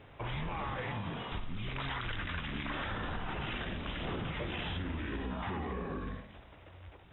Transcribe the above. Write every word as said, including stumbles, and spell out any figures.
Mine.